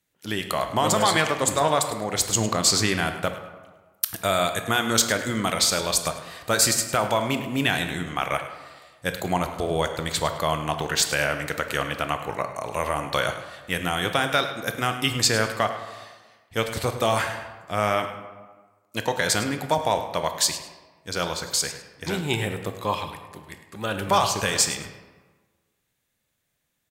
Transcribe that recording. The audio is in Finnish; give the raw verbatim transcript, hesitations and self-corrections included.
liikaa. Mä oon samaa mieltä tuosta alastomuudesta sun kanssa siinä, että Äh, että mä en myöskään ymmärrä sellaista, tai siis tää on vaan min, minä en ymmärrä, että kun monet puhuu, että miksi vaikka on naturisteja ja minkä takia on niitä nakurarantoja, niin että nämä on jotain, että nämä on ihmisiä, jotka, jotka tota, äh, ne kokee sen niin kuin vapauttavaksi ja sellaiseksi. Ja mihin sen, heidät on kahlittu vittu? Mä en ymmärrä vaatteisiin. Sitä.